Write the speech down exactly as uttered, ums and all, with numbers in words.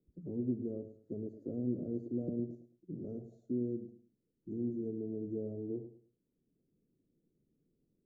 Ibihugu bya Afghanistan, Iceland na Suède byinjiye mu muryango.